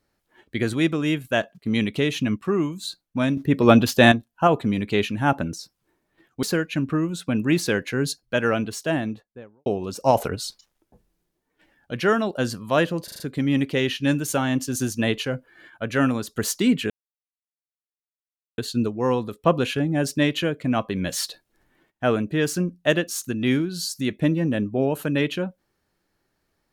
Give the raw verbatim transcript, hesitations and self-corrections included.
because we believe that communication improves when people understand how communication happens. Research improves when researchers better understand their role as authors. A journal as vital to communication in the sciences as Nature, a journal as prestigious in the world of publishing as Nature cannot be missed. Helen Pearson edits the news, the opinion, and more for Nature.